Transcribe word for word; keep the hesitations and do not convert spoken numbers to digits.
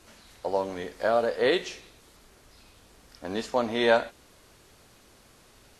along the outer edge, and this one here